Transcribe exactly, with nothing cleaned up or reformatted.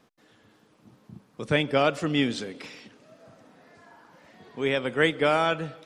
Well, thank God for music. We have a great God